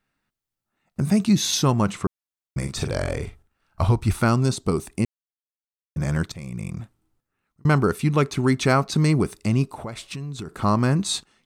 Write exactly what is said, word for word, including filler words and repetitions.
And thank you so much for joining me today. I hope you found this both interesting and entertaining. Remember, if you'd like to reach out to me with any questions or comments,